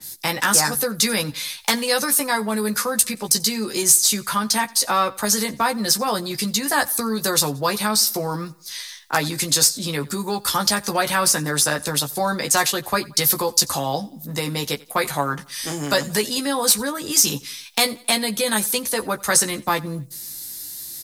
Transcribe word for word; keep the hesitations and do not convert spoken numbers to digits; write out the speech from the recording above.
and ask yeah. what they're doing. And the other thing I want to encourage people to do is to contact uh, President Biden as well. And you can do that through, there's a White House form. Uh, you can just, you know, Google contact the White House, and there's a, there's a form. It's actually quite difficult to call. They make it quite hard, mm-hmm. but the email is really easy. And, and again, I think that what President Biden